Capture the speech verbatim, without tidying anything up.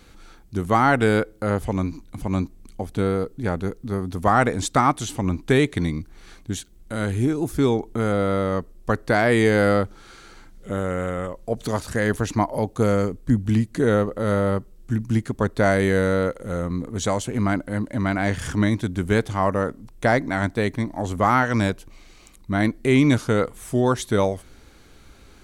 de waarde uh, van een, van een of de, ja, de, de, de waarde en status van een tekening. Dus uh, heel veel uh, partijen, uh, opdrachtgevers, maar ook uh, publiek, uh, uh, publieke partijen, um, zelfs in mijn, in mijn eigen gemeente, de wethouder, kijkt naar een tekening als waren het mijn enige voorstel.